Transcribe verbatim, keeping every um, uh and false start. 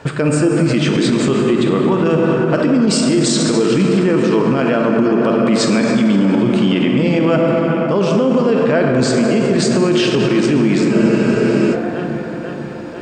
В конце тысяча восемьсот третьего года от имени сельского жителя, в журнале оно было подписано именем Луки Еремеева, должно было как бы свидетельствовать, что призывы изданы.